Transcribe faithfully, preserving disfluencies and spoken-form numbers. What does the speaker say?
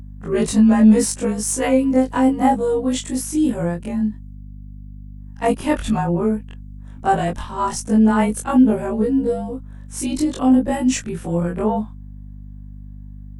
Written my mistress saying that I never wish to see her again. I kept my word, but I passed the nights under her window, seated on a bench before her door.